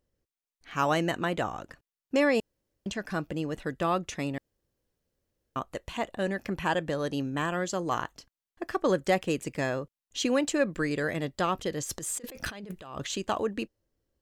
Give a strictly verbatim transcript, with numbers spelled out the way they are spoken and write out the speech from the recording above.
How I Met My Dog. Mary and her company with her dog trainer out that pet owner compatibility matters a lot. A couple of decades ago, she went to a breeder and adopted a specific kind of dog she thought would be